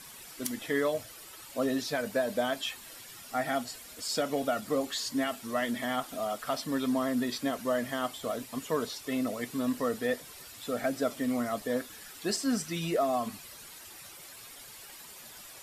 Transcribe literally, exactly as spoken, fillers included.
the material. Well, I just had a bad batch. I have several that broke, snapped right in half. Uh, customers of mine, they snapped right in half, so I, I'm sort of staying away from them for a bit. So heads up to anyone out there. This is the um,